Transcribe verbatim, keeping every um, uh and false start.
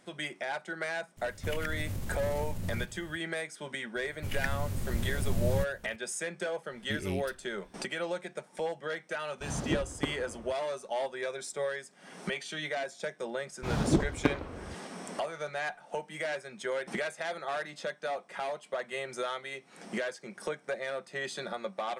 will be Aftermath, Artillery, Cove, and the two remakes will be Raven Down from Gears of War and Jacinto from Gears of War two. To get a look at the full breakdown of this D L C as well as all the other stories, make sure you guys check the links in the description. Other than that, hope you guys enjoyed. If you guys haven't already checked out Couch by GameZombie, you guys can click the annotation on the bottom